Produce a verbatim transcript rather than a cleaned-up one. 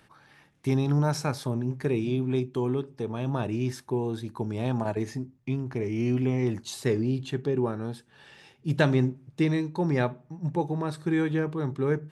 Tienen una sazón increíble y todo el tema de mariscos y comida de mar es in- increíble. El ceviche peruano es... Y también tienen comida un poco más criolla, por ejemplo, de